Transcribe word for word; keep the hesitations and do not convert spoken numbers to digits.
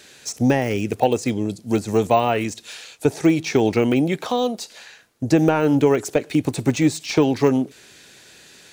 May, the policy was, was revised for three children. I mean, you can't demand or expect people to produce children